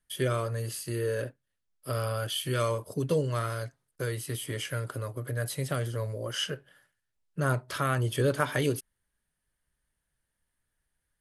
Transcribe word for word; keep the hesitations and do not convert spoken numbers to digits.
需要那些呃需要互动啊的一些学生，可能会更加倾向于这种模式。那他，你觉得他还有